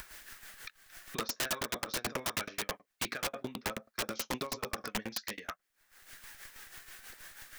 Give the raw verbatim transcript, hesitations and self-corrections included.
L'estel representa la regió i cada punta cadascun dels departaments que hi ha.